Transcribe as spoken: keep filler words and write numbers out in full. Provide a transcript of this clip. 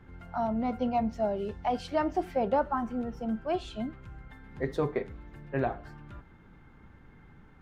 Um, nothing, I'm sorry. Actually, I'm so fed up answering the same question. It's okay. Relax.